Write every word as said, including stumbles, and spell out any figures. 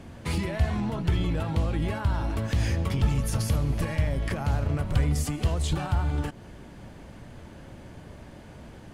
Je modrina morja, klical sem te, kar naprej si odšla.